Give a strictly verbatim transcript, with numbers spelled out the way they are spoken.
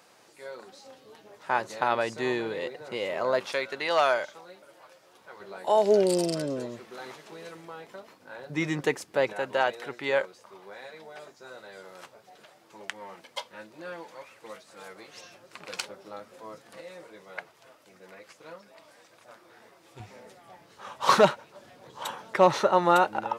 That's how I do it. Yeah, electric the dealer. Oh! Didn't expect that, that Croupier. Very well done, everyone. Who won? And now, of course, I wish best of luck for everyone in the next round. Come on, man.